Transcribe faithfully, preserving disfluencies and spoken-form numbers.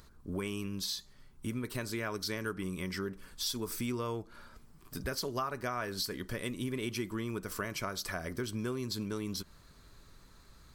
Waynes, even Mackenzie Alexander being injured, Suafilo. That's a lot of guys that you're paying, and even A J Green with the franchise tag. There's millions and millions of